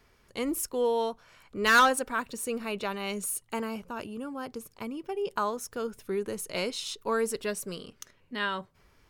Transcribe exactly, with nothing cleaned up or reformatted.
in school, now as a practicing hygienist. And I thought, you know what? Does anybody else go through this ish, or is it just me? No.